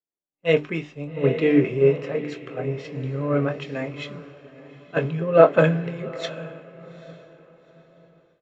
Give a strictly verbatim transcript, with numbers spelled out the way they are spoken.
Everything we do here takes place in your imagination, and you'll only experience